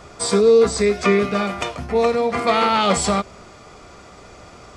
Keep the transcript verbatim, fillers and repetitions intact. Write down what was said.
sucedida por um falso